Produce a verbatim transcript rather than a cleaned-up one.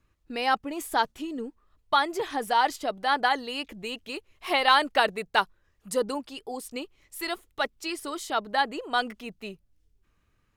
ਮੈਂ ਆਪਣੇ ਸਾਥੀ ਨੂੰ ਪੰਜ ਹਜ਼ਾਰ ਸ਼ਬਦਾਂ ਦਾ ਲੇਖ ਦੇ ਕੇ ਹੈਰਾਨ ਕਰ ਦਿੱਤਾ ਜਦੋਂ ਕੀ ਉਸਨੇ ਸਿਰਫ਼ ਪੱਚੀ ਸੌ ਸ਼ਬਦਾਂ ਦੀ ਮੰਗ ਕੀਤੀ